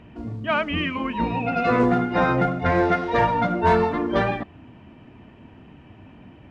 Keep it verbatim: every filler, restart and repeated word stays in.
Я милую.